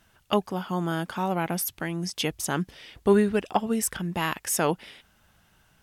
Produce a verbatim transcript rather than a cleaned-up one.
Oklahoma, Colorado Springs, Gypsum, but we would always come back. So